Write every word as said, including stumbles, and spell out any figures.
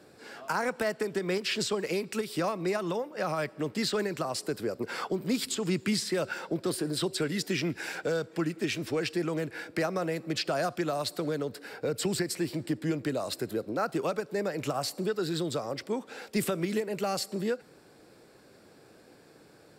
Arbeitende Menschen sollen endlich ja, mehr Lohn erhalten und die sollen entlastet werden. Und nicht so wie bisher unter den sozialistischen äh, politischen Vorstellungen permanent mit Steuerbelastungen und äh, zusätzlichen Gebühren belastet werden. Na, die Arbeitnehmer entlasten wir, das ist unser Anspruch. Die Familien entlasten wir.